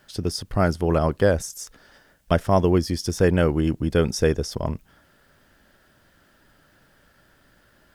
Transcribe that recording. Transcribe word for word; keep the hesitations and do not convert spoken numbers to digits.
to the surprise of all our guests. My father always used to say, no, we, we don't say this one.